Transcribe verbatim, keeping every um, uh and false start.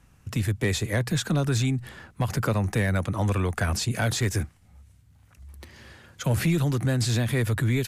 negatieve P C R-test kan laten zien, mag de quarantaine op een andere locatie uitzitten. Zo'n vierhonderd mensen zijn geëvacueerd